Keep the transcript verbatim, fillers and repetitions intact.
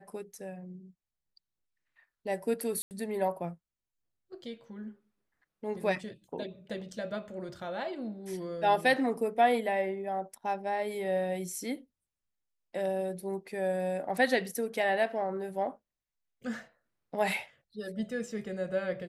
côte, euh, la côte au sud de Milan, quoi. Ok, cool. Et Donc, ouais. donc, euh, Trop. t'hab- t'habites là-bas pour le travail ou... Bah, en euh, fait, mon copain, il a eu un travail euh, ici. Euh, donc, euh, en fait, j'habitais au Canada pendant neuf ans. Ouais. J'ai habité aussi au Canada